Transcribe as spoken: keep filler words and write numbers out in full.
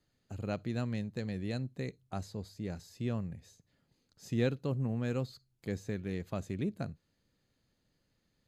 rápidamente mediante asociaciones ciertos números que se le facilitan.